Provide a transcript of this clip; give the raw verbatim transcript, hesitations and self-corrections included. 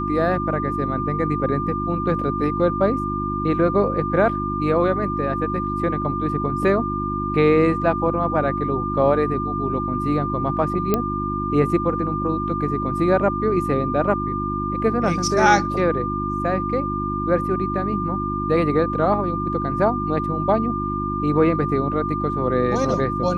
actividades para que se mantenga en diferentes puntos estratégicos del país y luego esperar y obviamente hacer descripciones, como tú dices, con S E O, que es la forma para que los buscadores de Google lo consigan con más facilidad y así por tener un producto que se consiga rápido y se venda rápido. Es que suena bastante Exacto. chévere. ¿Sabes qué? Voy a ver si ahorita mismo, ya que llegué del trabajo y un poquito cansado, me voy a echar un baño y voy a investigar un ratico sobre, bueno, sobre esto.